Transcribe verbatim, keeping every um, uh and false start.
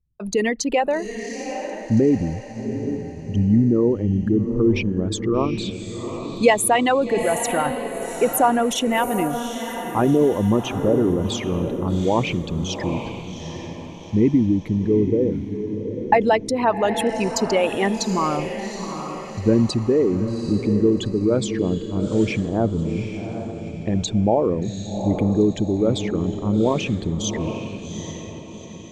Have dinner together? Maybe. Do you know any good Persian restaurants? Yes, I know a good restaurant. It's on Ocean Avenue. I know a much better restaurant on Washington Street. Maybe we can go there. I'd like to have lunch with you today and tomorrow. Then today, we can go to the restaurant on Ocean Avenue, and tomorrow, we can go to the restaurant on Washington Street.